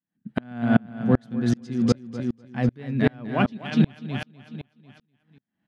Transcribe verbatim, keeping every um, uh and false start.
Uh, work's been busy too, but I've been uh, watching watching.